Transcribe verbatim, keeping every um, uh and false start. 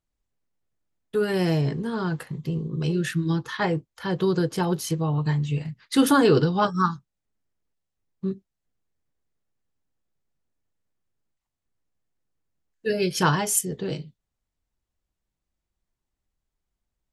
对，那肯定没有什么太太多的交集吧，我感觉，就算有的话哈，嗯，对，小 S，对，